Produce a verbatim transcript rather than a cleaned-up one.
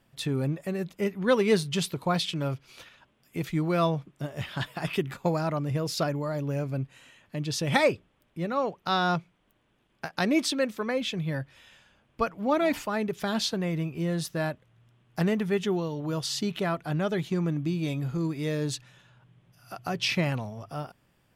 to. And, and it, it really is just the question of, if you will, uh, I could go out on the hillside where I live and, and just say, hey, you know, uh, I need some information here. But what I find fascinating is that an individual will seek out another human being who is a channel, uh,